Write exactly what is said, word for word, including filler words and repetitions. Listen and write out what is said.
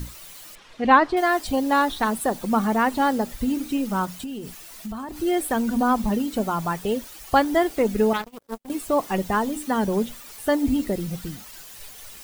રાજ્યના છેલ્લા શાસક મહારાજા લખધીરજી વાઘજીએ ભારતીય સંઘમાં ભળી જવા માટે પંદર ફેબ્રુઆરી ઓગણીસો અડતાલીસના રોજ સંધિ કરી હતી.